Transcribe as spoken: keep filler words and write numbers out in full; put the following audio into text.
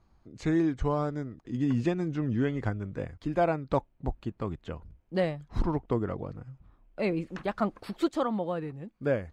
제일 좋아하는 이게 이제는 좀 유행이 갔는데 길다란 떡볶이 떡 있죠. 네. 후루룩 떡이라고 하나요? 네, 약간 국수처럼 먹어야 되는. 네.